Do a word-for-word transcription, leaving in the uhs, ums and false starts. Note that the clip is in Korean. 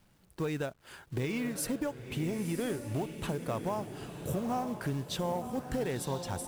对的, 내일 새벽 비행기를 못 탈까봐 공항 근처 호텔에서 잤습니다.